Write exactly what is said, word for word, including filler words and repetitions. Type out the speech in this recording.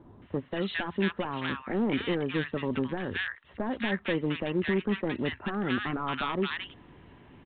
To show shopping flowers and irresistible desserts, start by saving thirty-three percent with Prime on all body